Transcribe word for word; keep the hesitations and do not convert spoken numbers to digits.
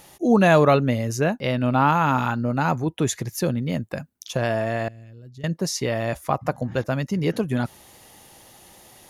un euro al mese e non ha, non ha avuto iscrizioni, niente. Cioè la gente si è fatta completamente indietro di una